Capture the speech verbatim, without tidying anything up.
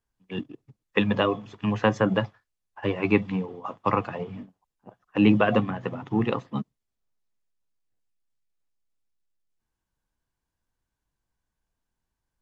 الفيلم ده أو المسلسل ده هيعجبني وهتفرج عليه. خليك بعد ما هتبعتهولي أصلا.